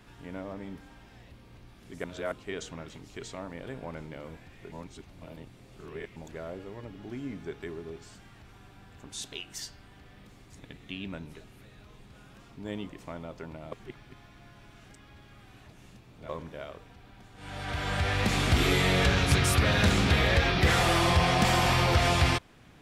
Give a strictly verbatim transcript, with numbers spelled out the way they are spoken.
You know, I mean, the guys out KISS when I was in KISS Army, I didn't want to know that weren't so many animal guys. I wanted to believe that they were those from space, a demon. And then you can find out they're not. Bummed out.